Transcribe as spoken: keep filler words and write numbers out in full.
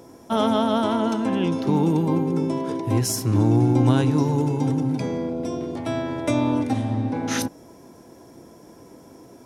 ту весну мою.